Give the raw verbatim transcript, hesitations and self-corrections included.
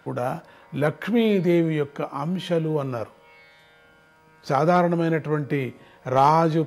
కూడా లక్ష్మీదేవి యొక్క అంశలు అన్నారు. సాధారణమైనటువంటి రాజు